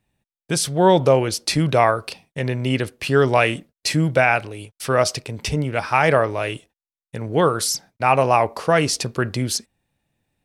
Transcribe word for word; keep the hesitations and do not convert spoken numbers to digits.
This world, though, is too dark and in need of pure light too badly for us to continue to hide our light, and worse, not allow Christ to produce it.